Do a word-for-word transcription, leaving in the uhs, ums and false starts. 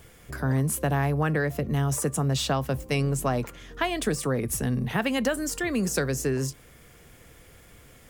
occurrence that I wonder if it now sits on the shelf of things like high interest rates and having a dozen streaming services.